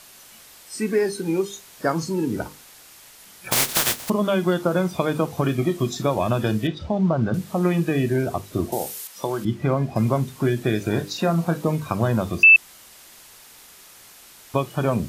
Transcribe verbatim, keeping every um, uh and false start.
씨비에스 뉴스 양승일입니다. 코로나십구에 따른 사회적 거리두기 조치가 완화된 뒤 처음 맞는 할로윈데이를 앞두고 서울 이태원 관광특구 일대에서의 치안 활동 강화에 나섰습니다. 촬영